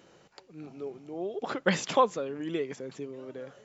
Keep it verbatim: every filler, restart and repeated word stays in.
no no restaurants are really expensive over there